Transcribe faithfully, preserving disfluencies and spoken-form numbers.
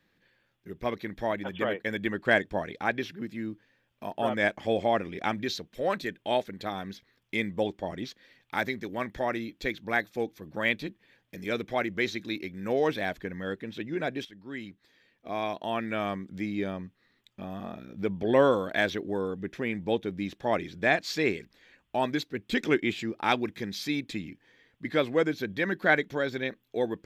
the Republican Party and the, right. Demo- and the Democratic Party. I disagree with you uh, on right. that wholeheartedly. I'm disappointed oftentimes in both parties. I think that one party takes black folk for granted, and the other party basically ignores African Americans. So you and I disagree uh, on um, the um, uh, the blur, as it were, between both of these parties. That said, on this particular issue, I would concede to you, because whether it's a Democratic president or